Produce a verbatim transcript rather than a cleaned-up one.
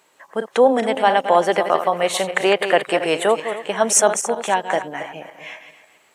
वो दो मिनट वाला पॉजिटिव अफर्मेशन क्रिएट करके भेजो कि हम सबको क्या करना है।